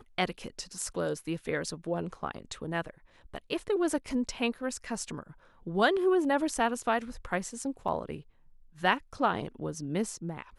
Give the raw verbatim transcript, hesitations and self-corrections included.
etiquette to disclose the affairs of one client to another. But if there was a cantankerous customer, one who was never satisfied with prices and quality, that client was Miss Mapp.